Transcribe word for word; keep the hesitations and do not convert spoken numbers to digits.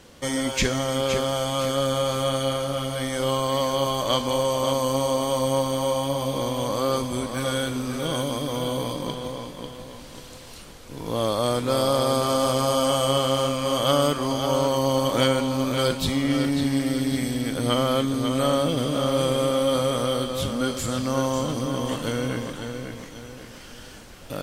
يا أبا عبد الله وعلى الأرواح التي هلت بفنائك